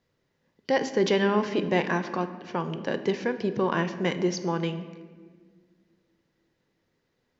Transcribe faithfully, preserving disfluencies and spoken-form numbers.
That's the general feedback I've got from the different people I've met this morning.